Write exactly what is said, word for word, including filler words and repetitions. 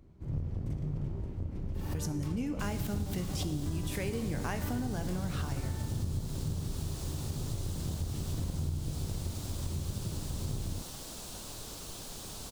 On the new iPhone fifteen, you trade in your iPhone eleven or higher.